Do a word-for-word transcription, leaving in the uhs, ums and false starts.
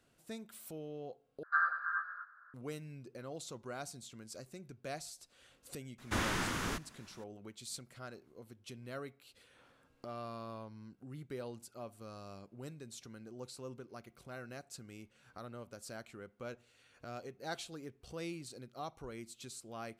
I think for wind and also brass instruments, I think the best thing you can get is wind controller, which is some kind of, of a generic um, rebuild of a wind instrument. It looks a little bit like a clarinet to me. I don't know if that's accurate, but uh, it actually it plays and it operates just like